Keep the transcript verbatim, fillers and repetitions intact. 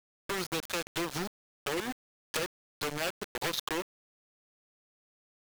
Pose de faire de vous, Paul, Ted, Donald, Roscoe.